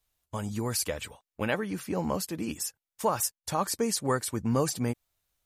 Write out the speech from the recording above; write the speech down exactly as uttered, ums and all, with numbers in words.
on your schedule, whenever you feel most at ease. Plus, Talkspace works with most major